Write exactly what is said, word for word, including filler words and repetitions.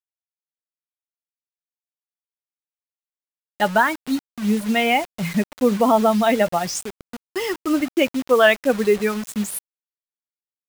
Ya ben ilk yüzmeye kurbağalamayla başladım. Bunu bir teknik olarak kabul ediyor musunuz?